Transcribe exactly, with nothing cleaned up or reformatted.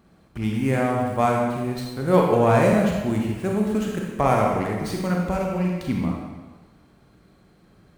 πλοία, βάρκες. Βέβαια, ο αέρας που είχε δεν βοηθούσε και πάρα πολύ, γιατί σήκωνε πάρα πολύ κύμα.